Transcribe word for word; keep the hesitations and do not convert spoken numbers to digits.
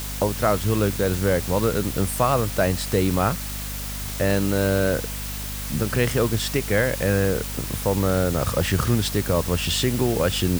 Oh, trouwens, heel leuk tijdens werk. We hadden een, een Valentijnsthema. En uh, dan kreeg je ook een sticker. Uh, van, uh, nou, als je een groene sticker had, was je single. Als je een